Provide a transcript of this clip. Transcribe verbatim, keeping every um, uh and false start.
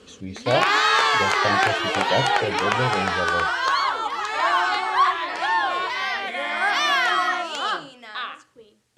Suïssa ja estan classificats per vot d'organitzadors.